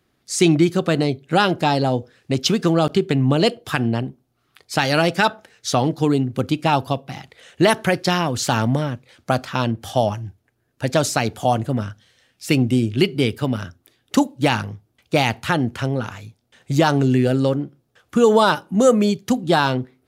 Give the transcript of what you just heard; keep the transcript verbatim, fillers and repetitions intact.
สิ่งดีเข้าไปในร่างกายเราในชีวิตของเราที่เป็นเมล็ดพันธุ์นั้นใส่อะไรครับสองโครินธ์บทที่เก้าข้อแปดและพระเจ้าสามารถประทานพรพระเจ้าใส่พรเข้ามาสิ่งดีฤทธิ์เดชเข้ามาทุกอย่างแก่ท่านทั้งหลายอย่างเหลือล้นเพื่อว่าเมื่อมีทุกอย่าง